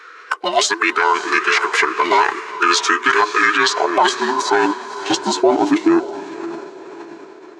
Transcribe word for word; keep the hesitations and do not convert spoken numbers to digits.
Also be down in the description below. It is taking up ages on last name, so just this one over here.